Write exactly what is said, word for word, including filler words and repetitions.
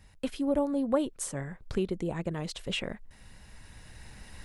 "If you would only wait, sir," pleaded the agonized Fisher.